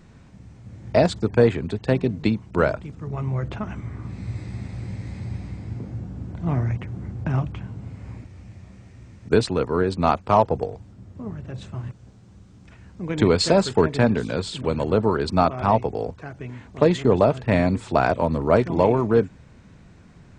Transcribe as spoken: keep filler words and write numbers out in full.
Ask the patient to take a deep breath. Deeper one more time. All right, out. This liver is not palpable. All right, that's fine. To assess for tenderness when the liver is not palpable, place your left hand flat on the right lower rib